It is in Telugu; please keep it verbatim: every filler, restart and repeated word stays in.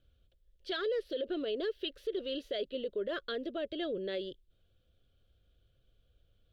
చాలా సులభమైన ఫిక్స్డ్ వీల్ సైకిళ్లు కూడా అందుబాటులో ఉన్నాయి.